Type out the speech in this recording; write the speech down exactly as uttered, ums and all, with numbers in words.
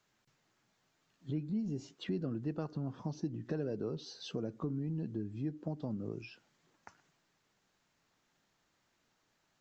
L'église est située dans le département français du Calvados, sur la commune de Vieux-Pont-en-Auge.